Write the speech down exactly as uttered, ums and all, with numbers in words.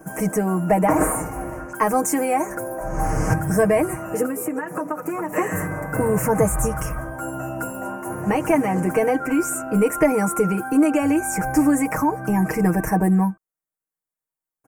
Plutôt badass? Aventurière? Rebelle? Je me suis mal comportée à la fête? Ou fantastique? My Canal de Canal plus, une expérience T V inégalée sur tous vos écrans et inclus dans votre abonnement.